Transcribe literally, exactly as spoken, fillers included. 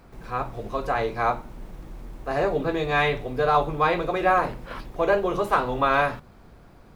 ครับผมเข้าใจครับแต่ให้ผมทำยังไงผมจะเอาคุณไว้มันก็ไม่ได้เพราะด้านบนเขาสั่งลงมา